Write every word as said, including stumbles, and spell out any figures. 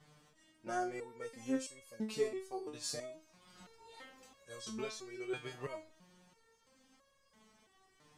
Nah, I mean, we making history, finna kill these folk with this single. That was a blessing, you know, that's big brother.